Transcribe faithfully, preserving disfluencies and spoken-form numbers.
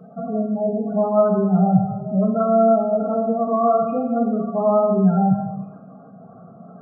ما القارعة وما أدراك ما القارعة